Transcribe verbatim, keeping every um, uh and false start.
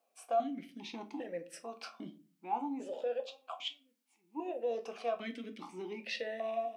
סתם לפני שעתיים אמצוא אותו. ואז אני זוכרת שאני חושבת, סיבוב, תלכי הביתה ותחזרי כש...